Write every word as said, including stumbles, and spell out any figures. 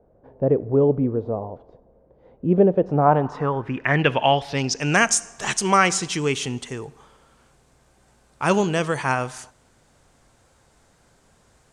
that it will be resolved, even if it's not until the end of all things. And that's that's my situation too. I will never have